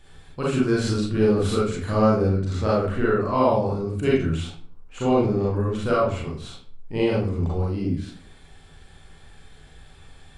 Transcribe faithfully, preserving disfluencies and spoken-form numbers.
Much of this is being of such a kind that it does not appear at all in the figures, showing the number of establishments and of employees.